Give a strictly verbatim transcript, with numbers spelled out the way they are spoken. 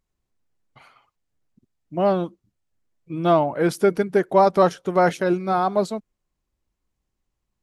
Mano, não. Esse T trinta e quatro, eu acho que tu vai achar ele na Amazon.